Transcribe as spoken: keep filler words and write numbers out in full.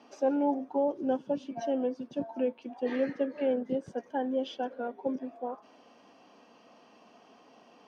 Gusa nubwo nafashe icyemezo cyo kureka ibyo biyobyabwenge, Satani ntiyashakaga ko mbivaho.